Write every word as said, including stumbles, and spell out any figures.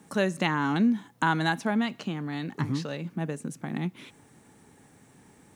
closed down, um, and that's where I met Cameron, actually, mm-hmm. my business partner.